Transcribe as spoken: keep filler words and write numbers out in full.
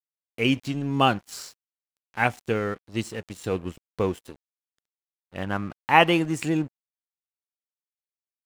eighteen months after this episode was posted. And I'm adding this little